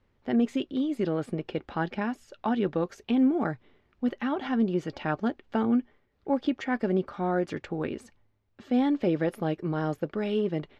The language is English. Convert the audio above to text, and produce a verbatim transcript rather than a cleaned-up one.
that makes it easy to listen to kid podcasts, audiobooks, and more without having to use a tablet, phone, or keep track of any cards or toys. Fan favorites like Miles the Brave and